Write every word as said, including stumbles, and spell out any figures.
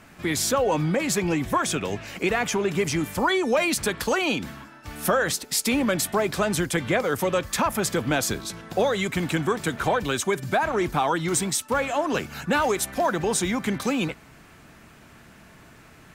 is so amazingly versatile, it actually gives you three ways to clean. First, steam and spray cleanser together for the toughest of messes. Or you can convert to cordless with battery power using spray only. Now it's portable so you can clean